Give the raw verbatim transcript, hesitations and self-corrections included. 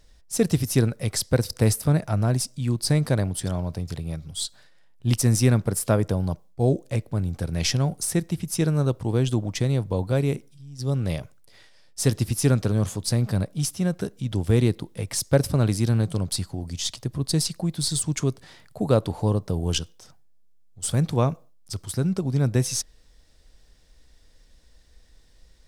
Сертифициран експерт в тестване, анализ и оценка на емоционалната интелигентност. Лицензиран представител на Paul Ekman International, сертифицирана да провежда обучение в България и извън нея. Сертифициран треньор в оценка на истината и доверието, експерт в анализирането на психологическите процеси, които се случват, когато хората лъжат. Освен това, за последната година Деси